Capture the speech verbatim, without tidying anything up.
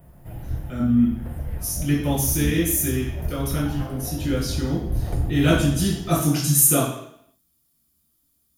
Euh, les pensées, c'est tu es en train de vivre une situation, et là tu te dis « Ah, faut que je dise ça ».